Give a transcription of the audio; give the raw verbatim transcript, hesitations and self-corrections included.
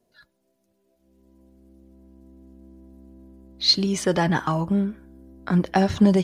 Schließe deine Augen und öffne dich